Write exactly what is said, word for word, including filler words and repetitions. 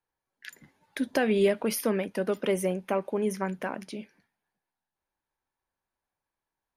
Tuttavia questo metodo presenta alcuni svantaggi.